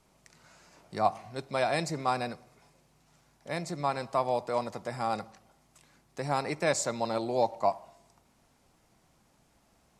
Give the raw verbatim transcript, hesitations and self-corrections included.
Ja nyt meidän ensimmäinen, ensimmäinen tavoite on, että tehdään, tehdään itse semmoinen luokka,